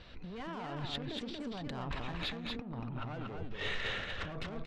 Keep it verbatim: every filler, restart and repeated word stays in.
Ja, schön, dass ich hier sein darf. Einen schönen Schuhmann. Hallo.